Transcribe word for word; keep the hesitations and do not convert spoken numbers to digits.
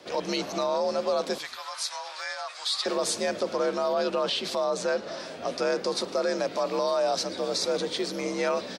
odmítnou nebo ratifikovat smlouvy a pustit vlastně to projednávání do další fáze. A to je to, co tady nepadlo a já jsem to ve své řeči zmínil.